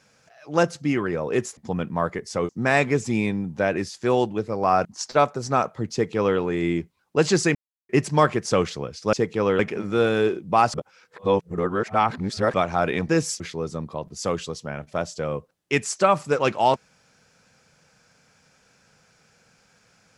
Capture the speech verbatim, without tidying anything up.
let's be real. It's the supplement market. So magazine that is filled with a lot of stuff that's not particularly, let's just say it's market socialist. Particular, like the boss about how to implement this socialism called the Socialist Manifesto. It's stuff that like all